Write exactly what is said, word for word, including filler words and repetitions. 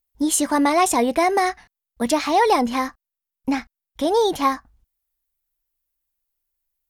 你喜欢麻辣小鱼干吗？我这还有两条，那给你一条。